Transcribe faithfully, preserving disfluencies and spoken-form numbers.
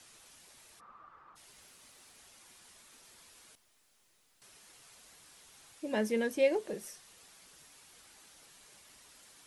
Y más si uno es ciego, pues